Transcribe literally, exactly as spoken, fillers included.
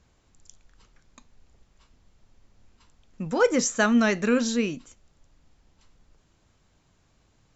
будешь со мной дружить